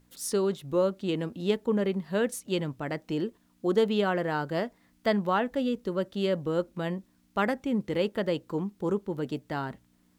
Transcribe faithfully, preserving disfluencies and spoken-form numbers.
சோஜ் work எனும் இயக்குனரின் hertz எனும் படத்தில் உதவியாளராக தன் வாழ்க்கையைத் துவக்கிய பெர்க்மன் படத்தின் திரைக்கதைக்கும் பொறுப்பு வகித்தார்.